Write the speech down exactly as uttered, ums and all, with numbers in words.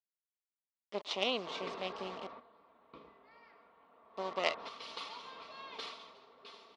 the change she's making a little bit